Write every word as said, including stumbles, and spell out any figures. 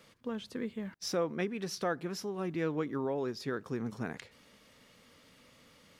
Pleasure to be here. So maybe to start, give us a little idea of what your role is here at Cleveland Clinic.